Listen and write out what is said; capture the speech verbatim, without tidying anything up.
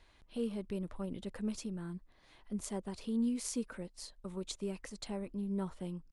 He had been appointed a committee man, and said that he knew secrets of which the exoteric knew nothing,